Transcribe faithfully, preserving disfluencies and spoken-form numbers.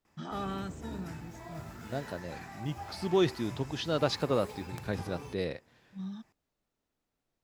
ああ、そうなんですか。なんかね、ミックスボイスという特殊な出し方だっていうふうに解説があって、あ